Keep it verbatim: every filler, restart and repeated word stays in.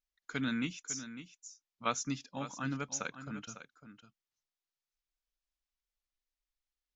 können nichts, können nichts, was nicht auch was eine nicht Website auch eine könnte. Website könnte.